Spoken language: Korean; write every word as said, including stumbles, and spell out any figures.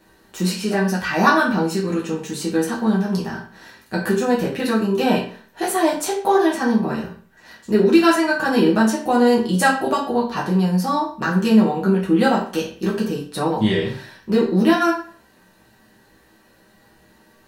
주식시장에서 다양한 방식으로 좀 주식을 사고는 합니다. 그러니까 그 중에 대표적인 게 회사의 채권을 사는 거예요. 근데 우리가 생각하는 일반 채권은 이자 꼬박꼬박 받으면서 만기에는 원금을 돌려받게 이렇게 돼 있죠. 예. 근데 우량